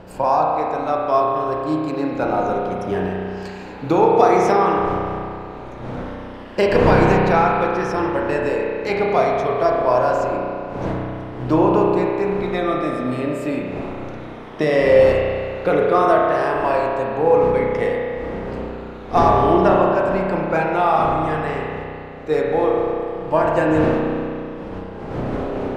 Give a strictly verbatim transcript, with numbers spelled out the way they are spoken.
फाक के अल्लाह पाक ने हकीकी नियमत नाज़िल कीतियां ने। दो भाई सन, एक भाई के चार बच्चे सन बड़े दे, एक भाई छोटा कुआरा सी। दो दो तीन तीन किले उन्होंने जमीन सी ते कणकां दा टाइम आई ते बोल बैठे। आ हुण दा वक्त नहीं, कंपैनां आ गई ने ते बोल बढ़ जांदे।